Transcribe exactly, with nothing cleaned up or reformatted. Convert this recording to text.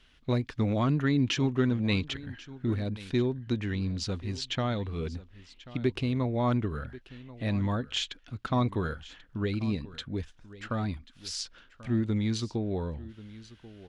Like the wandering children of nature who had filled the dreams of his childhood, he became a wanderer and marched a conqueror, radiant with triumphs, through the musical world.